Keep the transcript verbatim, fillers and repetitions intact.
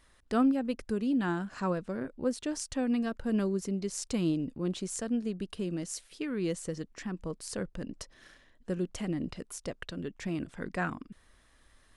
Doña Victorina, however, was just turning up her nose in disdain when she suddenly became as furious as a trampled serpent. The lieutenant had stepped on the train of her gown.